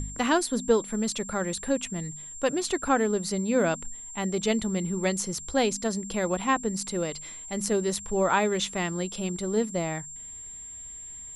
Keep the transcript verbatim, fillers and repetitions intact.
The house was built for Mister Carter's coachman, but Mister Carter lives in Europe, and the gentleman who rents his place doesn't care what happens to it, and so this poor Irish family came to live there.